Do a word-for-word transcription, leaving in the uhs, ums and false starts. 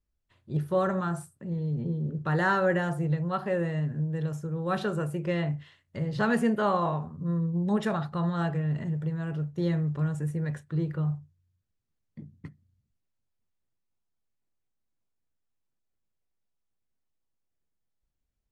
y formas y, y palabras y lenguaje de, de los uruguayos, así que eh, ya me siento mm, mucho más cómoda que el primer tiempo, no sé si me explico.